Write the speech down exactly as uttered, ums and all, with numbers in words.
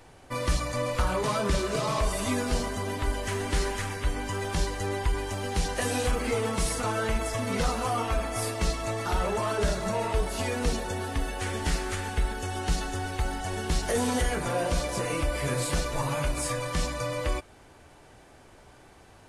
I wanna love you and look inside your heart. I wanna hold you and never take us apart.